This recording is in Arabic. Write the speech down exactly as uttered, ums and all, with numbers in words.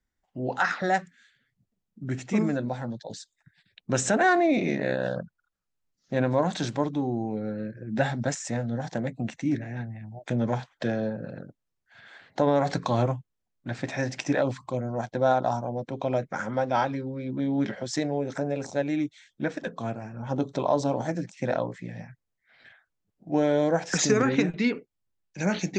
واحلى بكتير من مم. البحر المتوسط. بس انا يعني يعني ما روحتش برضو آه، دهب، بس يعني رحت اماكن كتيره. يعني ممكن رحت آه، طبعا رحت القاهره، لفيت حتت كتير قوي في القاهره. رحت بقى الاهرامات وقلعه محمد علي و- و- والحسين والخان الخليلي. لفيت القاهره يعني، وحديقه الازهر وحتت كتيره قوي فيها يعني. ورحت بس الأماكن اسكندريه. دي الأماكن دي